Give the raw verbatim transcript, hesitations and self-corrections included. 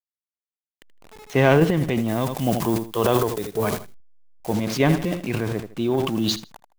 Se ha desempeñado como productor agropecuario, comerciante y receptivo turista.